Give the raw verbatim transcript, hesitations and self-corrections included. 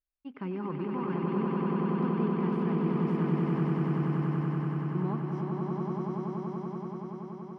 Týka jeho vyvolených, dotýka sa jeho samého. Moc